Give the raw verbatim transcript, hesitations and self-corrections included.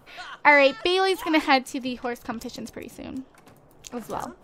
Alright, Bailey's gonna head to the horse competitions pretty soon as well.